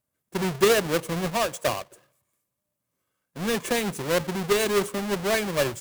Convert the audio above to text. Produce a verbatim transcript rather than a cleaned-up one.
to be dead was when your heart stopped. And then it changed to love to be dead is when your brain waves